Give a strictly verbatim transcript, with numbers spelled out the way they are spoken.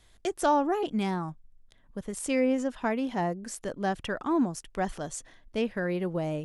"It's all right now." With a series of hearty hugs that left her almost breathless, they hurried away.